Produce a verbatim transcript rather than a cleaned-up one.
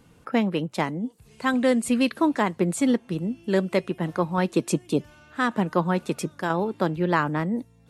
แขวงเวียงจันทน์ทางเดินชีวิตของการเป็นศิลปินเริ่มแต่ปีหนึ่งพันเก้าร้อยเจ็ดสิบเจ็ด หนึ่งพันเก้าร้อยเจ็ดสิบเก้าตอนอยู่ลาวนั้น